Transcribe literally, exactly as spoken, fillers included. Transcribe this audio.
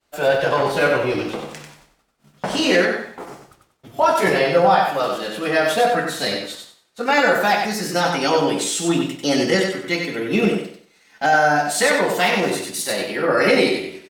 uh, to hold several humans. Here, what's your name? The wife loves this. We have separate sinks. As a matter of fact, this is not the only suite in this particular unit. Uh, several families could stay here, or any of you.